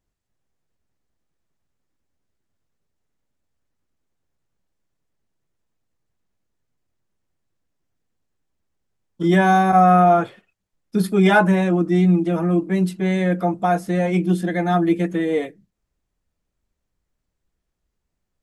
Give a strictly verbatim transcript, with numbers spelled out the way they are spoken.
यार, तुझको याद है वो दिन जब हम लोग बेंच पे कंपास से एक दूसरे का नाम लिखे थे?